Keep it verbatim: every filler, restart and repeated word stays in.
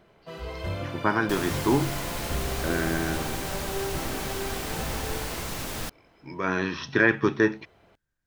Ils font pas mal de restos. Euh... Ben, je dirais peut-être